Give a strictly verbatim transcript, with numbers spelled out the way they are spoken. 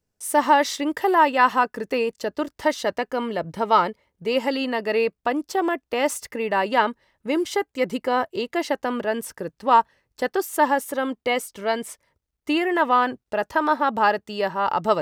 सः शृङ्खलायाः कृते चतुर्थशतकं लब्धवान्, देहली नगरे पञ्चम टेस्ट् क्रीडायां विंशत्यधिक एकशतं रन्स् कृत्वा चतुःसहस्रं टेस्ट् रन्स् तीर्णवान् प्रथमः भारतीयः अभवत्।